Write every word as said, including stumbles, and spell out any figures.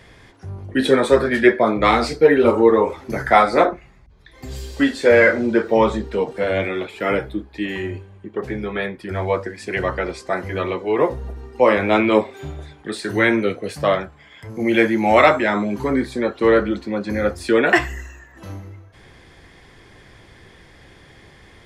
Qui c'è una sorta di dépendance per il lavoro da casa. Qui c'è un deposito per lasciare tutti i propri indumenti una volta che si arriva a casa stanchi dal lavoro. Poi andando, proseguendo in questa umile dimora, abbiamo un condizionatore di ultima generazione.